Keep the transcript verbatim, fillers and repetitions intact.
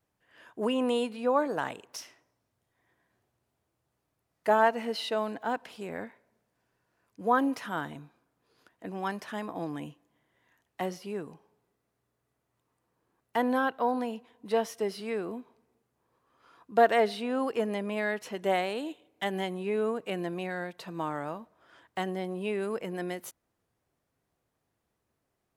We need your light. God has shown up here one time, and one time only, as you. And not only just as you, but as you in the mirror today, and then you in the mirror tomorrow, and then you in the midst